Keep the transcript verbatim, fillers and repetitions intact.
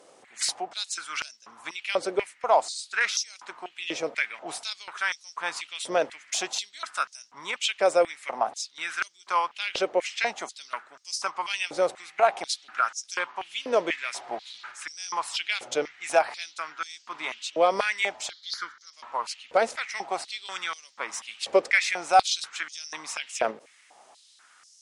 współpracy z urzędem, wynikającego wprost z treści artykułu pięćdziesiątego ustawy o ochronie konkurencji i konsumentów, przedsiębiorca ten nie przekazał informacji. Nie zrobił to także po wszczęciu w tym roku postępowania w związku z brakiem współpracy, które powinno być dla spółki sygnałem ostrzegawczym i zachętą do jej podjęcia. Łamanie przepisów prawa polskiego. Państwa członkowskiego Unii Europejskiej spotka się zawsze z przewidzianymi sankcjami.